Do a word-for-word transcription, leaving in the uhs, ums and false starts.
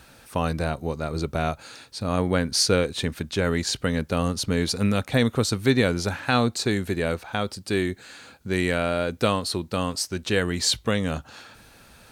find out what that was about. So I went searching for Jerry Springer dance moves, and I came across a video. There's a how-to video of how to do the uh, dancehall dance, the Jerry Springer.